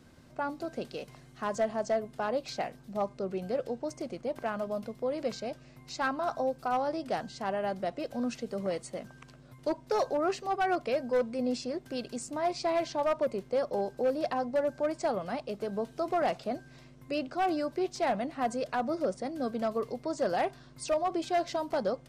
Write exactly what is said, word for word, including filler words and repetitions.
প্রান্ত থেকে হাজার হাজার বারেকসার ভক্তবৃন্দের উপস্থিতিতে প্রাণবন্ত পরিবেশে শামা ও কাওয়ালি গান সারা রাত ব্যাপী অনুষ্ঠিত হয়েছে। উক্ত উরুস মোবারকে গদ্দিনীশীল পীর ইসমাইল শাহের সভাপতিত্বে ও অলি আকবরের পরিচালনায় এতে বক্তব্য রাখেন বিটঘর ইউপির চেয়ারম্যান হাজী আবুল হোসেন, নবীনগর উপজেলার শ্রম বিষয়ক সম্পাদক